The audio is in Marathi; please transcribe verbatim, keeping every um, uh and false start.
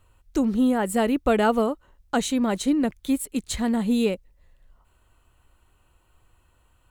तुम्ही आजारी पडावं अशी माझी नक्कीच इच्छा नाहीये.